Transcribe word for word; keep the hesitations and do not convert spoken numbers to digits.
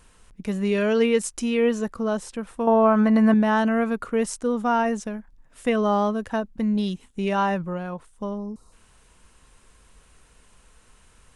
because the earliest tears a cluster form, and in the manner of a crystal visor, fill all the cup beneath the eyebrow full.